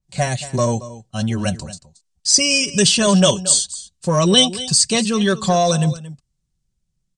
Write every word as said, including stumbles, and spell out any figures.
cash flow on your rentals. See the show notes for a link to schedule your call and